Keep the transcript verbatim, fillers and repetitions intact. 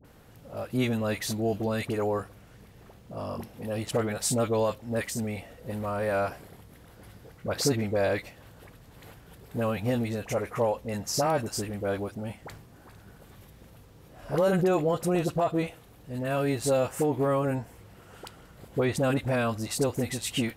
uh, even like some wool blanket, or um, you know, he's probably gonna snuggle up next to me in my uh, my sleeping bag. Knowing him, he's gonna try to crawl inside the sleeping bag with me. I let him do it once when he was a puppy, and now he's uh, full grown and weighs ninety pounds. He still thinks it's cute.